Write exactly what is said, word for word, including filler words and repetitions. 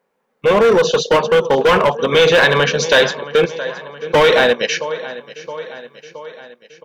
Mori was responsible for one of the major animation styles within toei animation.